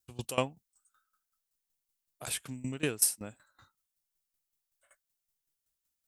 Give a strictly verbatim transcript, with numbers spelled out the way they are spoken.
botão, acho que me mereço, né?